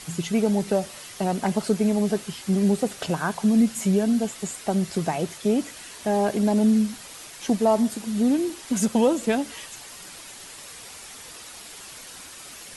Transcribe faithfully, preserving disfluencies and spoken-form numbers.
die Schwiegermutter, ähm, einfach so Dinge, wo man sagt, ich muss das klar kommunizieren, dass das dann zu weit geht, äh, in meinen Schubladen zu wühlen, sowas, ja.